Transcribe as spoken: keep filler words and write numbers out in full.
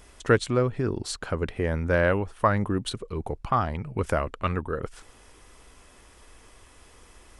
stretched low hills covered here and there with fine groups of oak or pine without undergrowth.